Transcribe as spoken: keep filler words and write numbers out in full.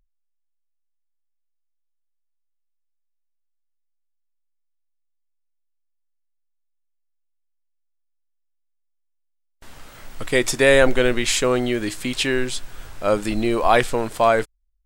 Okay, today I'm going to be showing you the features of the new iPhone five